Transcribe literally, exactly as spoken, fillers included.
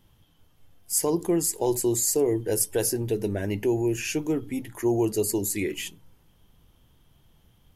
Sulkers also served as president of the Manitoba Sugar Beet Growers Association.